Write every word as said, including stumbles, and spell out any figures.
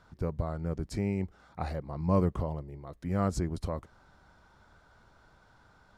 up by another team. I had my mother calling me. My fiance was talking.